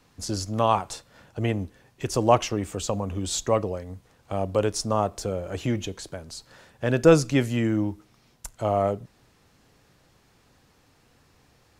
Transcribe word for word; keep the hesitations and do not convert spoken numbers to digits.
This is not, I mean, it's a luxury for someone who's struggling, uh, but it's not uh, a huge expense. And it does give you uh,